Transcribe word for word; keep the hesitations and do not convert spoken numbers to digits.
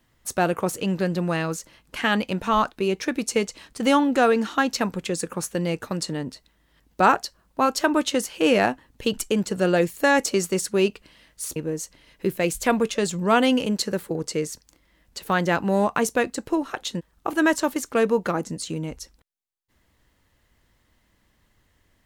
Spell across England and Wales can in part be attributed to the ongoing high temperatures across the near continent. But while temperatures here peaked into the low thirties this week, neighbours who face temperatures running into the forties. To find out more, I spoke to Paul Hutchinson of the Met Office Global Guidance Unit.